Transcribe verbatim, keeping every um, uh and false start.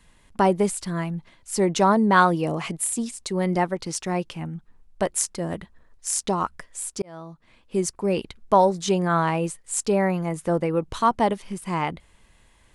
By this time, Sir John Malyoe had ceased to endeavour to strike him, but stood, stock still, his great bulging eyes staring as though they would pop out of his head.